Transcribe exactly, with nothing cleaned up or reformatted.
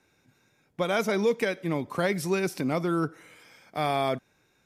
But as I look at, you know, Craigslist and other uh,